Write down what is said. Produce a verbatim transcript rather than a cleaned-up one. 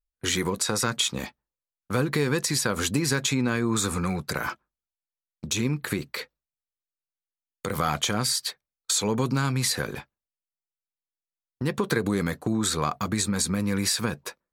Život sa začne. Veľké veci sa vždy začínajú zvnútra. Jim Kwik. Prvá časť. Slobodná myseľ. Nepotrebujeme kúzla, aby sme zmenili svet.